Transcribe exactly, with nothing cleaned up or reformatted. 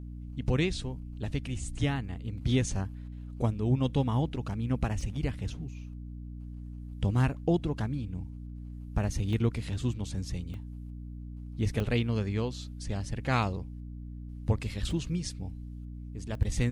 Y por eso la fe cristiana empieza cuando uno toma otro camino para seguir a Jesús. Tomar otro camino para seguir lo que Jesús nos enseña. Y es que el reino de Dios se ha acercado, porque Jesús mismo es la presencia